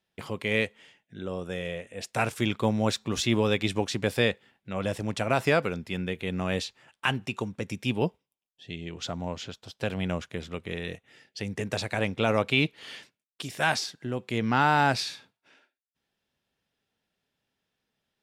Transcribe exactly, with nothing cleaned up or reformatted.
dijo que lo de Starfield como exclusivo de Xbox y P C no le hace mucha gracia, pero entiende que no es anticompetitivo, si usamos estos términos, que es lo que se intenta sacar en claro aquí. Quizás lo que más